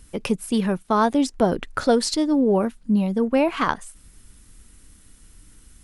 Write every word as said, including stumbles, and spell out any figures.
It could see her father's boat close to the wharf near the warehouse.